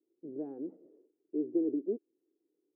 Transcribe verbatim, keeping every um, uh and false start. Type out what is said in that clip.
then is going to be equal